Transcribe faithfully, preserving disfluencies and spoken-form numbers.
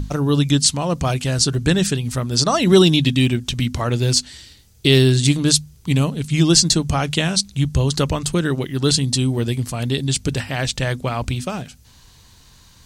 A lot of really good smaller podcasts that are benefiting from this. And all you really need to do to, to be part of this is you can just, you know, if you listen to a podcast, you post up on Twitter what you're listening to, where they can find it, and just put the hashtag W O W P five.